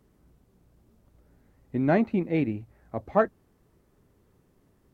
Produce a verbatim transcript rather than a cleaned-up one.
In nineteen eighty, a part